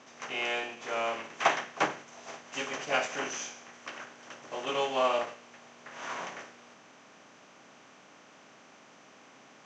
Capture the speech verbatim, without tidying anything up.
and um, give the casters a little uh,